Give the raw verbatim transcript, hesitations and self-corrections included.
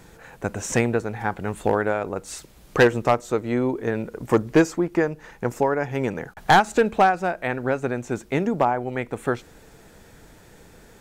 that the same doesn't happen in Florida. Let's prayers and thoughts of you in for this weekend in Florida. Hang in there. Aston Plaza and residences in Dubai will make the first